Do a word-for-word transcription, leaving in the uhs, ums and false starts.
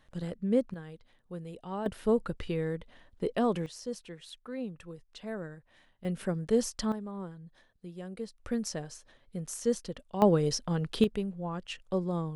But at midnight, when the odd folk appeared, the elder sister screamed with terror, and from this time on, the youngest princess insisted always on keeping watch alone.